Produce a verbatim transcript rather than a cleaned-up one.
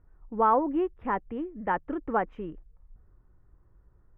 वाऊगी ख्याती दातृत्वाची.